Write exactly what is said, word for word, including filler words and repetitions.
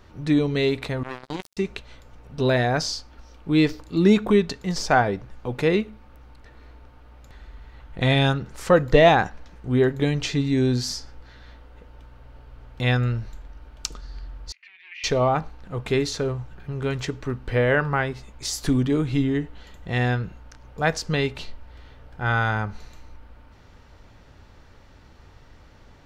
do you make a realistic glass with liquid inside, okay? And for that we are going to use an studio shot, okay? So I'm going to prepare my studio here, and let's make uh,